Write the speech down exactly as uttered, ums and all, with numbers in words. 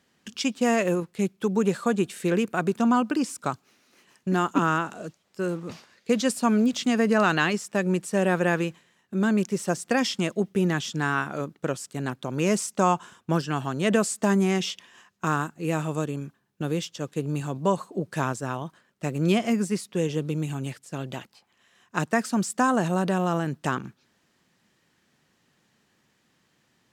určite, keď tu bude chodiť Filip, aby to mal blízko. No a t- keďže som nič nevedela nájsť, tak mi dcera vraví, mami, ty sa strašne upínaš na, proste na to miesto, možno ho nedostaneš. A ja hovorím, no vieš čo, keď mi ho Boh ukázal, tak neexistuje, že by mi ho nechcel dať. A tak som stále hľadala len tam.